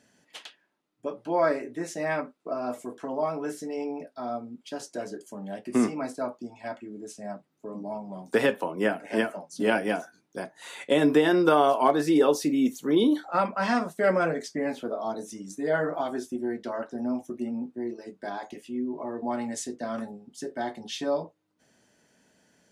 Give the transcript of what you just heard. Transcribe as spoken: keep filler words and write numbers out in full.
But boy, this amp uh, for prolonged listening um, just does it for me. I could hmm. see myself being happy with this amp for a long, long time. The headphone, yeah. The headphones. Yeah, yeah, yeah. That. And then the Audeze L C D three? Um, I have a fair amount of experience with the Audezes. They are obviously very dark. They're known for being very laid back. If you are wanting to sit down and sit back and chill,